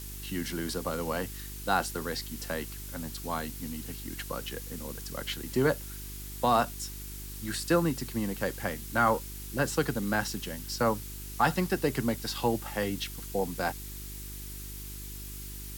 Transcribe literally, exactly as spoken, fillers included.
huge loser, by the way. That's the risk you take, and it's why you need a huge budget in order to actually do it. But you still need to communicate pain. Now, let's look at the messaging. So I think that they could make this whole page perform better.